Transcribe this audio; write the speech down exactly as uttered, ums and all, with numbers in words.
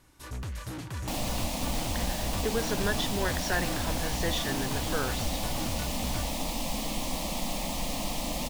It was a much more exciting composition than the first.